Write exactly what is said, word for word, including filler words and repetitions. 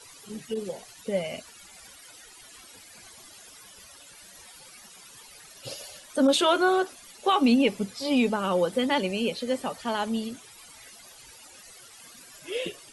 理解我，对。怎么说呢？挂名也不至于吧，我在那里面也是个小卡拉咪。